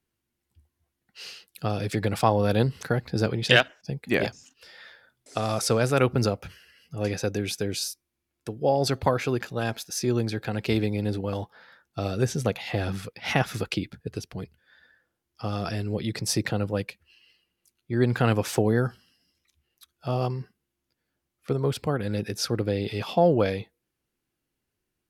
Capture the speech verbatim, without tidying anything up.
Uh, if you're going to follow that in, correct? Is that what you said? Yeah. I think. Yeah. yeah. Uh, so as that opens up, like I said, there's there's the walls are partially collapsed. The ceilings are kind of caving in as well. Uh, this is like half half of a keep at this point. Uh, and what you can see, kind of like you're in kind of a foyer, um, for the most part, and it, it's sort of a, a hallway